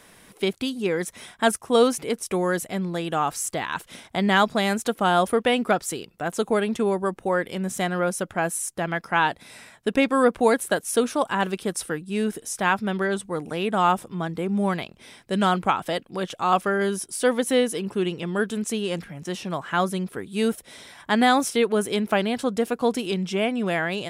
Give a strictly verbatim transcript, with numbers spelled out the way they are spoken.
fifty years, has closed its doors and laid off staff, and now plans to file for bankruptcy. That's according to a report in the Santa Rosa Press-Democrat. The paper reports that Social Advocates for Youth staff members were laid off Monday morning. The nonprofit, which offers services including emergency and transitional housing for youth, announced it was in financial difficulty in January